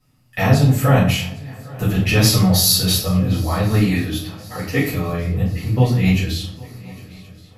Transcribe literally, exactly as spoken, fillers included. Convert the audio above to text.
As in French, the vigesimal system is widely used, particularly in people's ages.